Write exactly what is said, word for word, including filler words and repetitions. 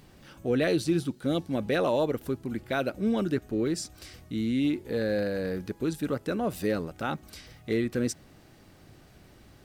Olhai os Lírios do Campo, uma bela obra, foi publicada um ano depois e é, depois virou até novela, tá? Ele também